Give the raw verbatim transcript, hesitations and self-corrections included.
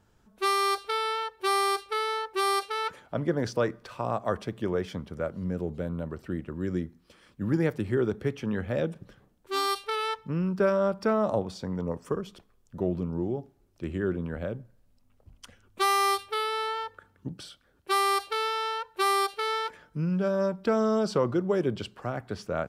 I'm giving a slight ta articulation to that middle bend number three to really, you really have to hear the pitch in your head. Da, da. Always sing the note first. Golden rule, to hear it in your head. Oops. Da, da. So a good way to just practice that